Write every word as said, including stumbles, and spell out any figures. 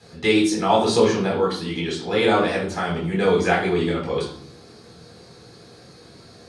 dates, and all the social networks, so you can just lay it out ahead of time and you know exactly what you're going to post.